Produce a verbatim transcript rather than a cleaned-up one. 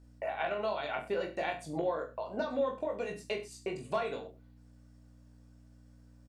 I don't know. I, I feel like that's more, not more important, but it's it's it's vital.